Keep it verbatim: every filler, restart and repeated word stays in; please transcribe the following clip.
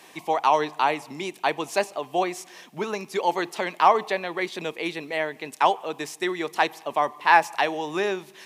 Before our eyes meet, I possess a voice willing to overturn our generation of Asian Americans out of the stereotypes of our past. I will live